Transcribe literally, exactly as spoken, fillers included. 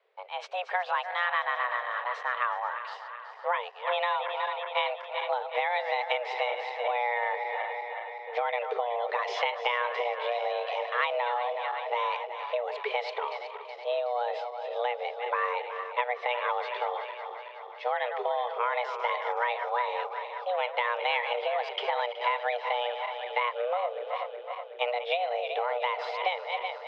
And, and Steve Kerr's like, no, no, no, no, no, no, that's not how it works. Right, you know, and look, there was an instance where Jordan Poole got sent down to the G League, and I know that he was pissed off. He was livid by everything I was told. Jordan Poole harnessed that the right way. He went down there, and he was killing everything that moved in the G League during that stint.